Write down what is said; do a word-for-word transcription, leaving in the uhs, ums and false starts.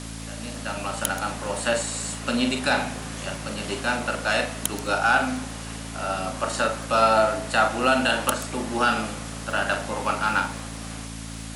Ini sedang melaksanakan proses penyidikan, ya, penyidikan terkait dugaan e, percabulan dan persetubuhan terhadap korban anak.